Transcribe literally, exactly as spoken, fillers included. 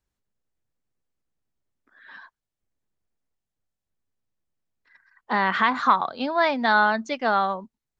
呃，还好，因为呢，这个